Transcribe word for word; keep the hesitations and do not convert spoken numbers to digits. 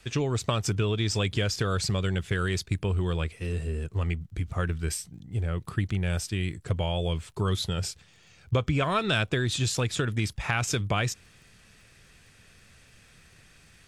Individual responsibilities, like, yes, there are some other nefarious people who are like, eh, let me be part of this, you know, creepy, nasty cabal of grossness. But beyond that, there's just like sort of these passive bystanders.